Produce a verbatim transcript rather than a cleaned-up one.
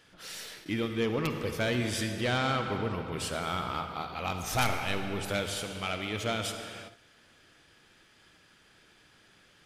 Y donde, bueno, empezáis ya, pues bueno, pues a, a, a lanzar eh, vuestras maravillosas